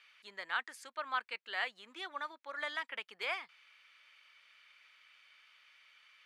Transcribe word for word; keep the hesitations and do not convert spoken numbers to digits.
இந்த நாட்டு சூப்பர் மார்க்கெட்ல இந்திய உணவுப் பொருள் எல்லாம் கிடைக்குதே.